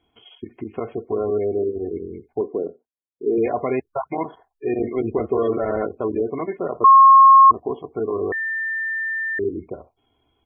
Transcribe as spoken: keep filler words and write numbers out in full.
sí, quizás se pueda ver eh, por fuera. Eh, aparentamos, eh, en cuanto a la estabilidad económica, aparentamos una cosa, pero es delicado.